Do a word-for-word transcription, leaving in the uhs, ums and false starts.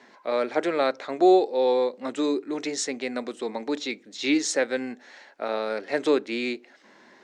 Lhajunla Thangbo Ngaju Lungtin Sengke Nambuzo Mangbuchik G seven Lenzo di